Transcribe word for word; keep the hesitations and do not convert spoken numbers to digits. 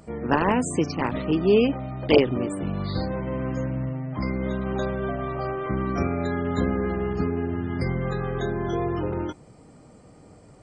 و سه‌چرخه قرمزش.